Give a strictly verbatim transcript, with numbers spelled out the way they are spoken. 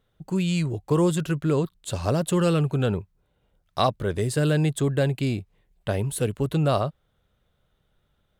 నాకు ఈ ఒక్కరోజు ట్రిప్లో చాలా చూడాలనుకున్నాను. ఆ ప్రదేశాలన్నీ చూడ్డానికి టైం సరిపోతుందా?